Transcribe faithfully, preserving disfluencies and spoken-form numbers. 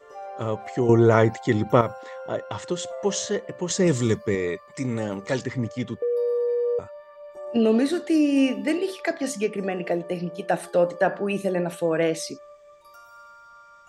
πιο light κλπ. Αυτός πώς, πώς έβλεπε την καλλιτεχνική του? Νομίζω ότι δεν είχε κάποια συγκεκριμένη καλλιτεχνική ταυτότητα που ήθελε να φορέσει.